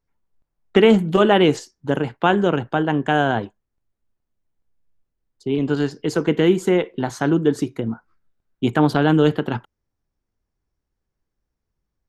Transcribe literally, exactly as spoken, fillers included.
tres dólares de respaldo respaldan cada D A I. ¿Sí? Entonces, eso que te dice la salud del sistema. Y estamos hablando de esta transparencia.